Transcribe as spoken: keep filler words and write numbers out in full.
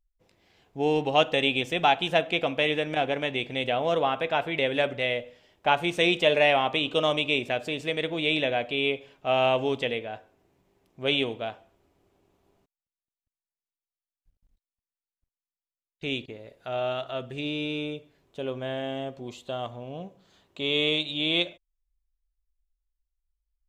वो बहुत तरीके से बाकी सबके कंपैरिजन में अगर मैं देखने जाऊँ, और वहाँ पे काफ़ी डेवलप्ड है, काफ़ी सही चल रहा है वहाँ पे इकोनॉमी के हिसाब से, इसलिए मेरे को यही लगा कि आ, वो चलेगा, वही होगा। ठीक है। आ, अभी चलो मैं पूछता हूँ कि ये